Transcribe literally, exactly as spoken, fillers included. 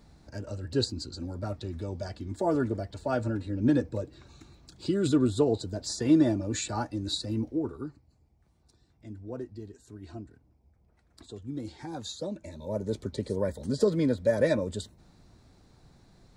at other distances. And we're about to go back even farther and go back to five hundred here in a minute, but here's the results of that same ammo shot in the same order and what it did at three hundred. So you may have some ammo out of this particular rifle. And this doesn't mean it's bad ammo, just